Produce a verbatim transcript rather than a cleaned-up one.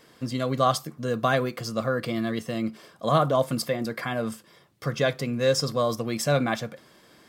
You know, we lost the, the bye week because of the hurricane and everything. A lot of Dolphins fans are kind of projecting this as well as the week seven matchup